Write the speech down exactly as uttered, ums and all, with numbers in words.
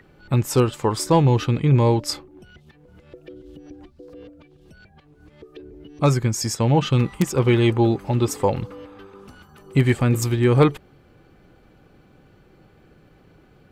and search for slow motion in modes. As you can see, slow motion is available on this phone. If you find this video helpful,